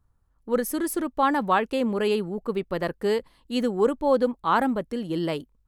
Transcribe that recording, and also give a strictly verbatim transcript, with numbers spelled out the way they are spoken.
ஒரு சுறுசுறுப்பான வாழ்க்கை முறையை ஊக்குவிப்பதற்கு இது ஒருபோதும் ஆரம்பத்தில் இல்லை.